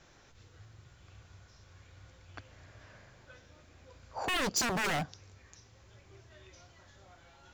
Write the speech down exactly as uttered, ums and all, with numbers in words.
хуй тебе